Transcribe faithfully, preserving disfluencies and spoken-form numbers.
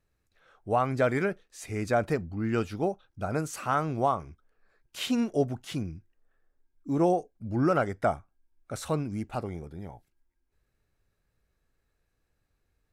왕자리를 세자한테 물려주고 나는 상왕, 킹 오브 킹으로 물러나겠다. 그러니까 선위파동이거든요.